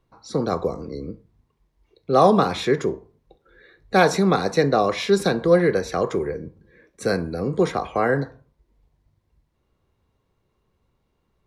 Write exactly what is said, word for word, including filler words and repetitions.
送到广宁。老马识主，大青马见到失散多日的小主人，怎能不耍花呢？